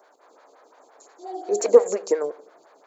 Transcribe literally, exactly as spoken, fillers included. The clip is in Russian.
я тебя выкину